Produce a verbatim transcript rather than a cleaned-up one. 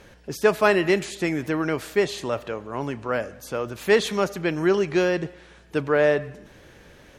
I still find it interesting that there were no fish left over, only bread. So the fish must have been really good, the bread